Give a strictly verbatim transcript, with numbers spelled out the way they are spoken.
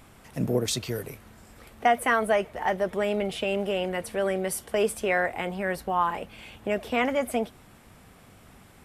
and border security. That sounds like the blame and shame game that's really misplaced here, and here's why. You know, candidates and